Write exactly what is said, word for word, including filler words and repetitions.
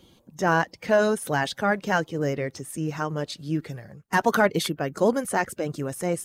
dot co slash card calculator to see how much you can earn. Apple Card issued by Goldman Sachs Bank U S A.